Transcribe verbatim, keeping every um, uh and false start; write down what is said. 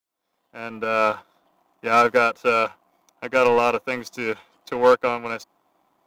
and uh, yeah, I've got uh, I've got a lot of things to to work on when I